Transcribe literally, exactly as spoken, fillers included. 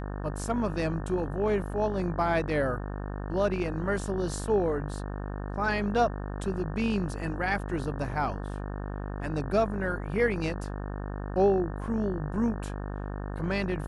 but some of them, to avoid falling by their bloody and merciless swords, climbed up to the beams and rafters of the house. And the governor, hearing it, "O cruel brute," commanded